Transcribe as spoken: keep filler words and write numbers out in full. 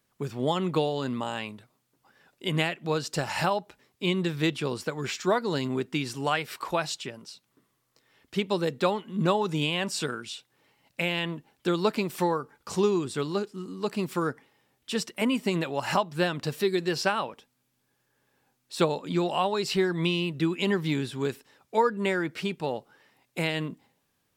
with one goal in mind, and that was to help individuals that were struggling with these life questions, people that don't know the answers, and they're looking for clues or lo- looking for just anything that will help them to figure this out. So you'll always hear me do interviews with ordinary people, and